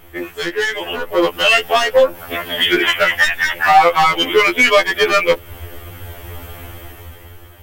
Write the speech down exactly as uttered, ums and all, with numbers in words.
They gave them for the belly piper. I, I was going to see if I could get them to